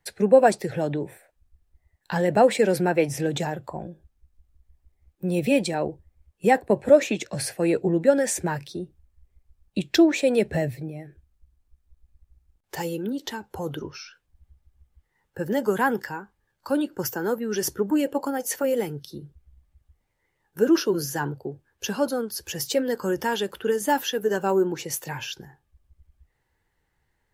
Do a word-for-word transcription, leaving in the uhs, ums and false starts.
spróbować tych lodów, ale bał się rozmawiać z lodziarką. Nie wiedział, jak poprosić o swoje ulubione smaki i czuł się niepewnie. Tajemnicza podróż. Pewnego ranka konik postanowił, że spróbuje pokonać swoje lęki. Wyruszył z zamku, przechodząc przez ciemne korytarze, które zawsze wydawały mu się straszne.